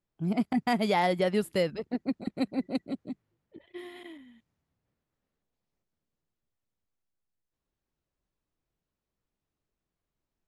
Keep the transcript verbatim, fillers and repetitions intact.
Ya, ya de usted.